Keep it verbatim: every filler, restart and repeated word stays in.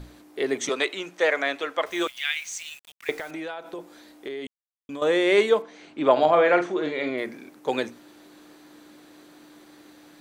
elecciones internas dentro del partido. Ya hay cinco precandidatos, eh, uno de ellos, y vamos a ver al, en el, con el